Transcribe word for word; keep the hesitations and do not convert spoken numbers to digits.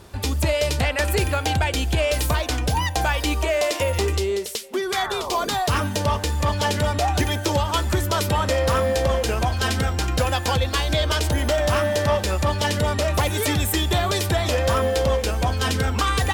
To take Hennessy coming by the case, by the by the case. We ready for it. I'm fuck, fuck and rum. Give it to her on Christmas morning. I'm fuck, fuck and rum. Gonna call in my name and scream it. I'm fuck, fuck and rum. By the C D C there we stay. I'm fuck, fuck and rum.